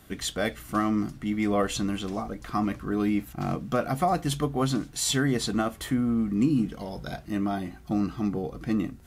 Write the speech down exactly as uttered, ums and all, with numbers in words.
expect from B B Larson. There's a lot of comic relief, uh, but I felt like this book wasn't serious enough to need all that, in my own humble opinion.